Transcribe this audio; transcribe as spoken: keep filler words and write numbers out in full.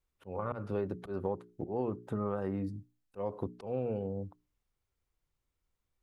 pra um lado, aí depois volta pro outro, aí troca o tom.